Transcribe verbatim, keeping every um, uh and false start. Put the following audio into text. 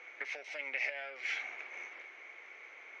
Beautiful thing to have.